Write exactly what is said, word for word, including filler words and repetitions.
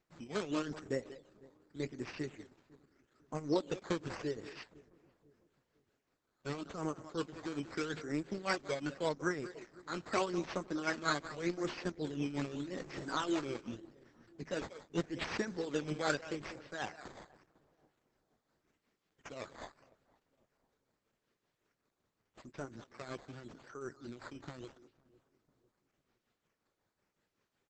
You want to learn today. Make a decision on what the purpose is. I'm not talking about the purpose of the church or anything like that, and it's all great. I'm telling you something right now that's way more simple than you want to admit, and I want to admit. Because if it's simple, then we've got to face the fact. So, sometimes it's proud, sometimes it's hurt, you know, sometimes it's